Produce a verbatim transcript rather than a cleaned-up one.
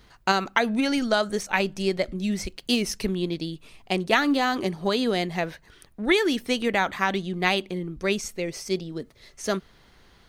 Um, I really love this idea that music is community, and Yang Yang and Huiyuan have really figured out how to unite and embrace their city with some